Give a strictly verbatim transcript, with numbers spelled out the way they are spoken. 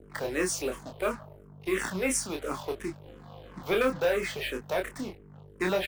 כנס לחופה, הכניסו את אחותי, ולא די ששתקתי, אלא